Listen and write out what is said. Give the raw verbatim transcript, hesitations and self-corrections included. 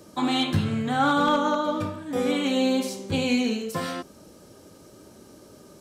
moment you know this is